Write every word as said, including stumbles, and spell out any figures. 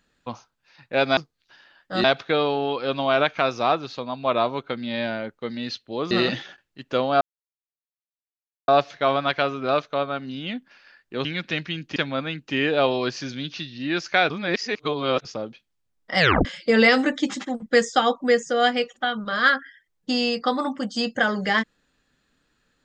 É, né? E na época eu, eu não era casado, eu só namorava com a minha, com a minha esposa. E, então ela, ela ficava na casa dela, ficava na minha. Eu tinha o tempo inteiro, semana inteira, ou esses vinte dias, cara, tudo nesse como eu, sabe? É. Eu lembro que, tipo, o pessoal começou a reclamar que, como não podia ir para lugar